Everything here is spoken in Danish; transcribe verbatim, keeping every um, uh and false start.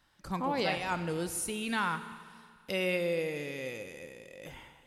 konkurrere oh, ja. om noget senere. Øh,